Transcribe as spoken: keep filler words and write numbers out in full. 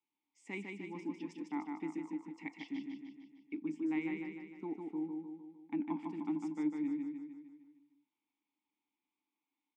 Safety wasn't just about physical protection. It was layered, thoughtful, and often unspoken.